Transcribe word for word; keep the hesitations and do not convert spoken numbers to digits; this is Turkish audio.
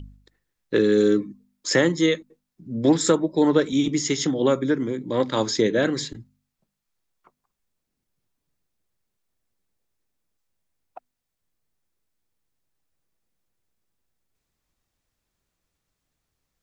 Ee, Sence Bursa bu konuda iyi bir seçim olabilir mi? Bana tavsiye eder misin?